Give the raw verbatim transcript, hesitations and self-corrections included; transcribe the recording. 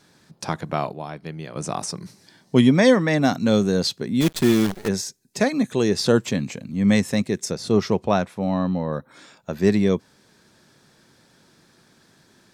talk about why Vimeo is awesome. Well, you may or may not know this, but YouTube is technically a search engine. You may think it's a social platform or a video